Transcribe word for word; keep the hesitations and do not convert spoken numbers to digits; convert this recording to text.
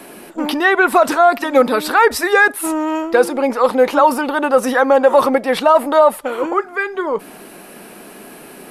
Einen Knebelvertrag, den unterschreibst du jetzt. Da ist übrigens auch eine Klausel drin, dass ich einmal in der Woche mit dir schlafen darf. Und wenn du